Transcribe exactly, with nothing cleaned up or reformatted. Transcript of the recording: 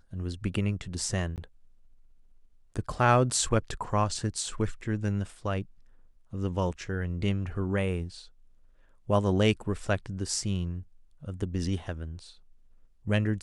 and was beginning to descend. The clouds swept across it swifter than the flight of the vulture and dimmed her rays, while the lake reflected the scene of the busy heavens, rendered